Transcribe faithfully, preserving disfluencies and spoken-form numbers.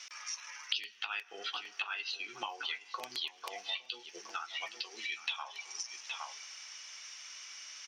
絕大部分大鼠戊型肝炎個案都好難揾到源頭。